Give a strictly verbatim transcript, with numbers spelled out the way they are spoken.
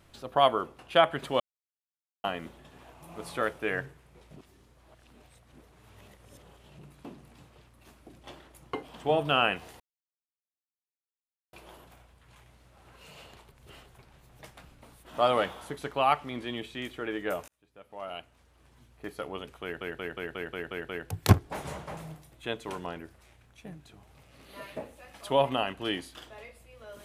It's a proverb, chapter twelve. Let's start there. twelve nine. By the way, six o'clock means in your seats, ready to go. Just F Y I, in case that wasn't clear. Clear, clear, clear, clear, clear, clear, clear. Gentle reminder. Gentle. twelve nine, please.